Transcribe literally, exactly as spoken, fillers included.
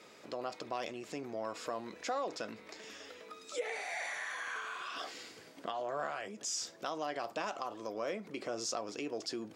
Don't have to buy anything more from Charlton. Yeah! Alright. Now that I got that out of the way, because I was able to